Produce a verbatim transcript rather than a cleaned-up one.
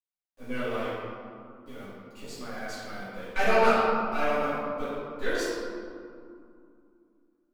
And they're like, you know, kiss my ass kind of thing. I don't know. I don't know. But there's